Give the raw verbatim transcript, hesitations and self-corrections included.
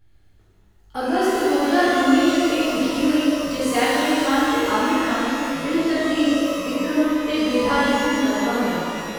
अगस्त दो हज़ार उन्नीस च एह् पुश्टी होई जे सैफ अली खान ते आमिर खान ने फिल्म च अश्लील, विकृत ते बेथारी भूमिकां नभाइयां।